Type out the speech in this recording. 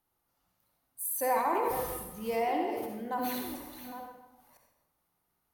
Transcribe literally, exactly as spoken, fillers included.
سعر ديال النفط.